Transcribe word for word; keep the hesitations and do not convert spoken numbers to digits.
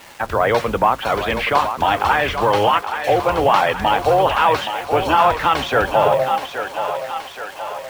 After I opened the box, I was in shock. My eyes were locked open wide. My whole house was now a concert hall.